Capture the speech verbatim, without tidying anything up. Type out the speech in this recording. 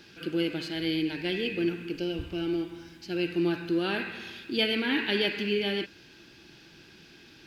¿Qué puede pasar en la calle? Bueno, que todos podamos saber cómo actuar y además hay actividades